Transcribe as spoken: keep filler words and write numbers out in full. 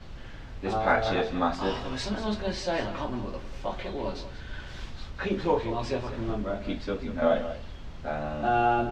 This uh, patch here is massive. Oh, there was something I was going to say and I can't remember what the fuck it was. Keep talking, I'll see if I can remember it. Keep talking, alright. Um, um,